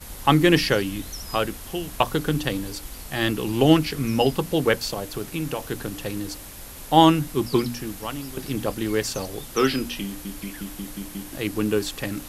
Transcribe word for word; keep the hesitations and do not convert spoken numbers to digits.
I'm going to show you how to pull Docker containers and launch multiple websites within Docker containers on Ubuntu running within W S L version two, a Windows ten